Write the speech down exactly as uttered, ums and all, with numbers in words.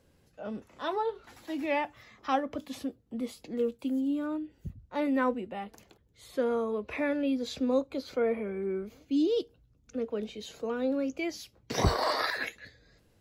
Um, I'm gonna figure out how to put this this little thingy on, and I'll be back. So apparently the smoke is for her feet, like when she's flying like this.